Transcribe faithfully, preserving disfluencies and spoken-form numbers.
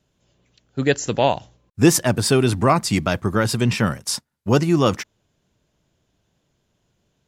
Who gets the ball? This episode is brought to you by Progressive Insurance. Whether you love